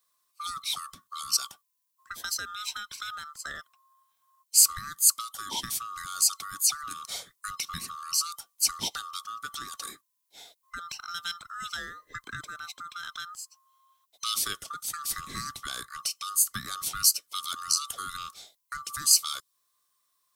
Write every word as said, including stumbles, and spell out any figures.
Lautschritt Musik. Professor Michael Clemens sagt, Smart Speaker schaffen neue Situationen und machen Musik zum ständigen Begleiter. Und Levent Uiger hat etwa die Studie ergänzt. Die Verknüpfung von Hardware und Dienst beeinflusst, wie wir Musik hören und was wir